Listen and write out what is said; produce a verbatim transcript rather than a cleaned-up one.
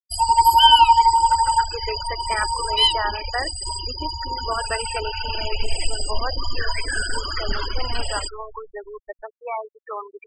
देख सकते हैं आपको मेरे चैनल पर देखिए स्कूल बहुत बड़ी कलेक्शन है, जिसमें बहुत ही कलेक्शन है जो आप लोगों को जरूर पसंद आएगी। तो